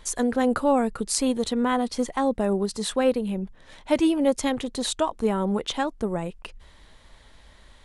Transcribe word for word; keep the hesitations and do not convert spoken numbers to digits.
and Glencora could see that a man at his elbow was dissuading him, had even attempted to stop the arm which held the rake.